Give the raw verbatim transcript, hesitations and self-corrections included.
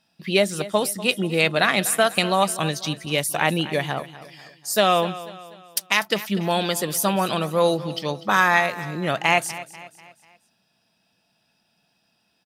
G P S is supposed to get me there, but I am stuck and lost on this G P S, so I need your help. So after a few moments, there was someone on the road who drove by, and, you know, asked